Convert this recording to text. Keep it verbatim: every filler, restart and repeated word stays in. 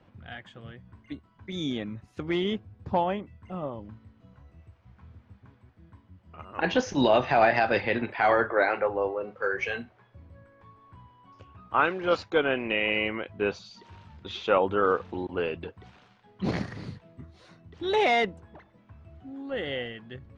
actually. Be being three point oh. I just love how I have a hidden power ground Alolan Persian. I'm just gonna name this shelter Lid. Lid! Lid.